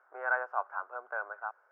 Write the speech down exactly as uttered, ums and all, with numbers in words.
มีอะไรจะสอบถามเพิ่มเติมไหมครับ